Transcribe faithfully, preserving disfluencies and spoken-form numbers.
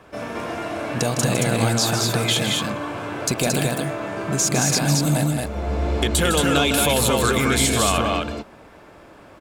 Delta Airlines Foundation. Together, Together the sky's no limit. Eternal night falls over Innistrad.